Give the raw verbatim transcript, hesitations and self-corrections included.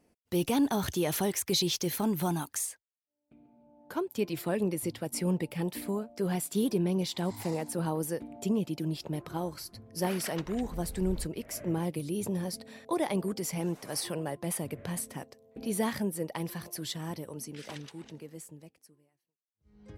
begann auch die Erfolgsgeschichte von Vonox. Kommt dir die folgende Situation bekannt vor? Du hast jede Menge Staubfänger zu Hause, Dinge, die du nicht mehr brauchst. Sei es ein Buch, was du nun zum x-ten Mal gelesen hast, oder ein gutes Hemd, was schon mal besser gepasst hat. Die Sachen sind einfach zu schade, um sie mit einem guten Gewissen wegzuwerfen.